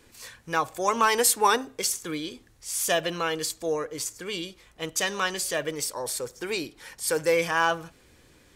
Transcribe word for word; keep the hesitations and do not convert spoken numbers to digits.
Now four minus one is three, seven minus four is three, and ten minus seven is also three. So they have